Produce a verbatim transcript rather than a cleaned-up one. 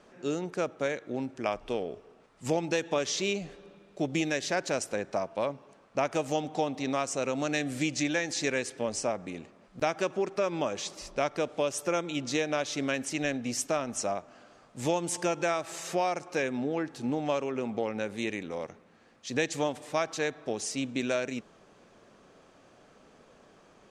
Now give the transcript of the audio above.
încă pe un platou. Vom depăși cu bine și această etapă dacă vom continua să rămânem vigilenți și responsabili. Dacă purtăm măști, dacă păstrăm igiena și menținem distanța, vom scădea foarte mult numărul îmbolnăvirilor și deci vom face posibilă